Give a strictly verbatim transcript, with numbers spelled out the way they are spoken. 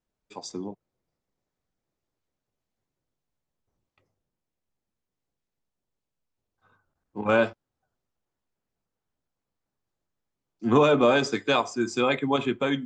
forcément. Ouais. Ouais, bah ouais, c'est clair. C'est c'est vrai que moi, j'ai pas eu